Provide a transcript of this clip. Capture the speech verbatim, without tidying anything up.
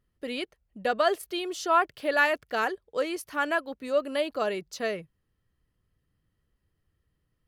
प्रीत doubles team shot खेलायत काल ओहि स्थानक उपयोग नहि करैत छै।